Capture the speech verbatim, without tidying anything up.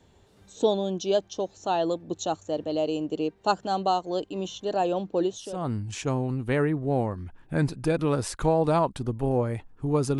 Sonuncuya çoxsaylı bıçaq zərbələri indirib. Faktla bağlı İmişli rayon polis... Sun shone very warm, and Daedalus called out to the boy, who was a